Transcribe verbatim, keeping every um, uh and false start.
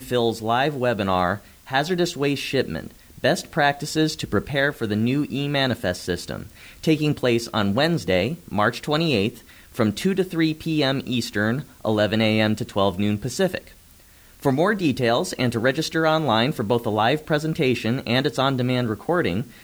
Phil's live webinar, Hazardous Waste Shipment, Best Practices to Prepare for the New e-Manifest System, taking place on Wednesday, March twenty-eighth, from two to three p m Eastern, eleven a m to twelve noon Pacific. For more details and to register online for both the live presentation and its on-demand recording,